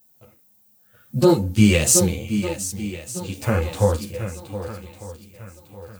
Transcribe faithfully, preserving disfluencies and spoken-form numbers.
Don't B S me. He turned towards me.